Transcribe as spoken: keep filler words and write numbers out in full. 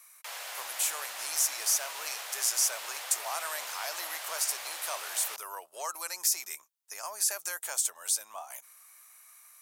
From ensuring easy assembly and disassembly to honoring highly requested new colors for their award-winning seating, they always have their customers in mind.